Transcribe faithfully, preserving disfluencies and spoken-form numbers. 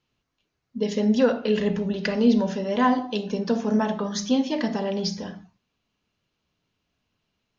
Defendió el republicanismo federal e intentó formar consciencia catalanista.